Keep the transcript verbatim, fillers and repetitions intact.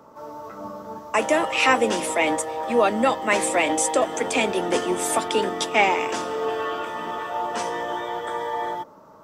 I don't have any friends. You are not my friend. Stop pretending that you fucking care.